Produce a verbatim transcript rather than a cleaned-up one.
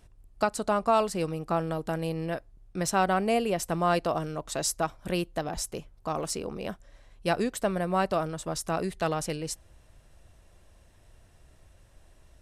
katsotaan kalsiumin kannalta, niin me saadaan neljästä maitoannoksesta riittävästi kalsiumia. Ja yksi tämmöinen maitoannos vastaa yhtä lasillista